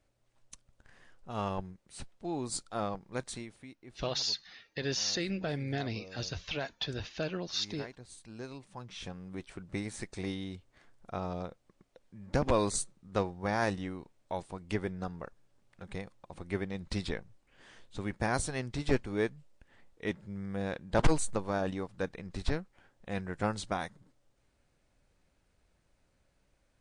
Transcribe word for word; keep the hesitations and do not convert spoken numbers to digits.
Um, suppose, um, let's see if we... If Thus, we a, it is uh, seen by many a, as a threat to the federal state. We write a little function which would basically uh, doubles the value of a given number, okay, of a given integer. So we pass an integer to it, it uh, doubles the value of that integer and returns back